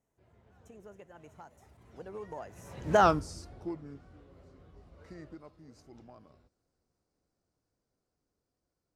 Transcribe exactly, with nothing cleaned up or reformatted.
Things was getting a bit hot with the Rude Boys. Dance couldn't keep in a peaceful manner.